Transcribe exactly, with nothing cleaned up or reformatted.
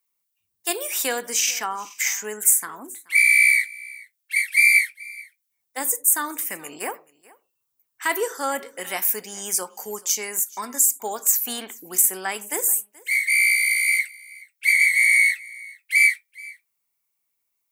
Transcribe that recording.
Can you hear the sharp, shrill sound? Does it sound familiar? Have you heard referees or coaches on the sports field whistle like this?